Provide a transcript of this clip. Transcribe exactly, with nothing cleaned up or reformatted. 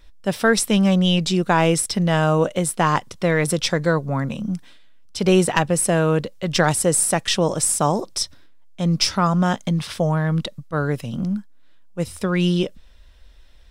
The first thing I need you guys to know is that there is a trigger warning. Today's episode addresses sexual assault and trauma-informed birthing with three